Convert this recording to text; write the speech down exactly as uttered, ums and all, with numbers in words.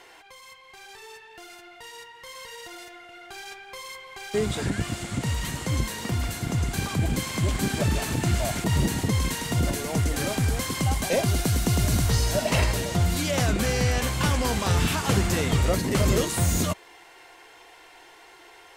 Vision. Yeah, man, I'm on my holiday.